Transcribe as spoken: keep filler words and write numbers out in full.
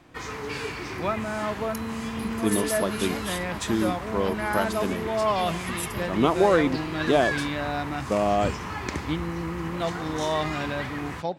They most likely to procrastinate. I'm not worried yet, but